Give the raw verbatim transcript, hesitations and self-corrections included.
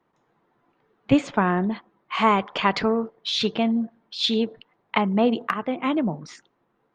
This farm had cattle, chickens, sheep, and maybe other animals.